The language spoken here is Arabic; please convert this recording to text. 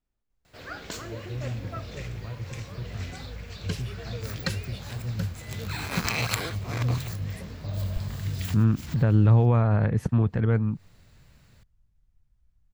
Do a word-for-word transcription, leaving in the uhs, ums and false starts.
هو دايما بتفكر وبعد كده تطلع مفيش حاجة مفيش حاجة مم، ده اللي هو اسمه تقريبا